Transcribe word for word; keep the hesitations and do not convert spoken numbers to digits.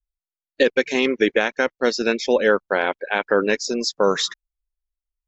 It became the backup presidential aircraft after Nixon's first.